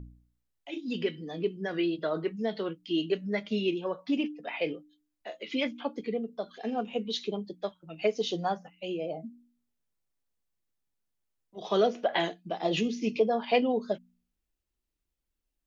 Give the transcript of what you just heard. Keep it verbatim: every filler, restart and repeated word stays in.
اي جبنه، جبنه بيضاء، جبنه تركي، جبنه كيري. هو الكيري بتبقى حلوه. آه، في ناس بتحط كريمه طبخ، انا ما بحبش كريمه الطبخ، ما بحسش انها صحيه يعني. وخلاص بقى بقى جوسي كده وحلو وخفيف.